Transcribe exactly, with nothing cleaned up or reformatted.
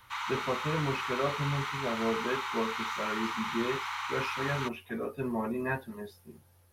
به خاطر مشکلاتمون تو روابط با کشورهای دیگه یا شاید مشکلات مالی نتونستیم